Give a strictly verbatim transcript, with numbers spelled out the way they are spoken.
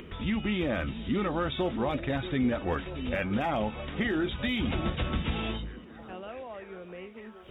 U B N, Universal Broadcasting Network. And now, here's Dee.